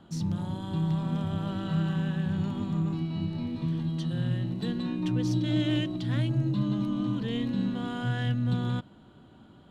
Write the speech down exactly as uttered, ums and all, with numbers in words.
Smile, turned and twisted, tangled in my mind.